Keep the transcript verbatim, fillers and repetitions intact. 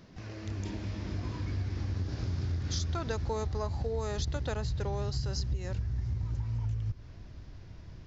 что такое плохое что то расстроился сбер